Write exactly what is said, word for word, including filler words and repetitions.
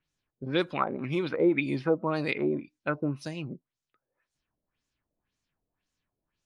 Ziplining. He was eighty. He ziplined to eighty. That's insane.